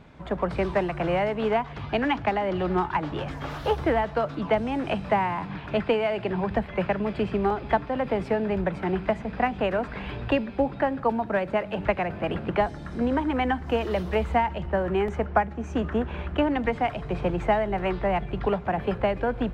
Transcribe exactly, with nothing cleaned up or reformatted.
ocho por ciento en la calidad de vida en una escala del uno al diez. Este dato y también esta, esta idea de que nos gusta festejar muchísimo captó la atención de inversionistas extranjeros que buscan cómo aprovechar esta característica. Ni más ni menos que la empresa estadounidense Party City, que es una empresa especializada en la venta de artículos para fiesta de todo tipo.